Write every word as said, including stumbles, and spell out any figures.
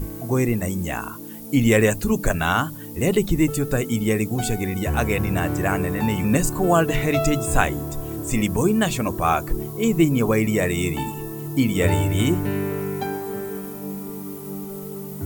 mĩrongo ĩrĩ na inya. Iria rĩa Turkana rĩandĩkithĩtio ta iria rĩgucagĩrĩria agendi na njĩra nene nĩ UNESCO World Heritage Site. Siliboi National Park ĩ thĩinĩ wa iria rĩrĩ. Iria rĩrĩ